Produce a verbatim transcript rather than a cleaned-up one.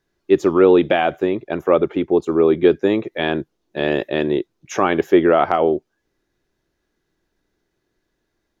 it's a really bad thing, and for other people, it's a really good thing. And and, and it, trying to figure out how